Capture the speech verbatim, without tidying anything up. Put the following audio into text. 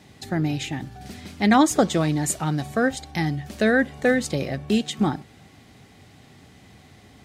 transformation. And also join us on the first and third Thursday of each month